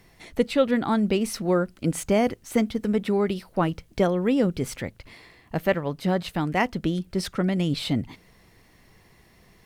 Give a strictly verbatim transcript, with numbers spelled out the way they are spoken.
The children on base were, instead, sent to the majority-white Del Rio district. A federal judge found that to be discrimination.